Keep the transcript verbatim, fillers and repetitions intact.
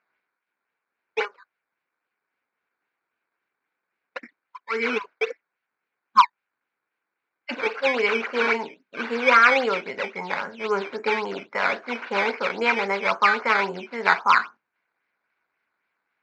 我觉得有这个心里的一些一些压力，我觉得真的，如果是跟你的之前所念的那个方向一致的话，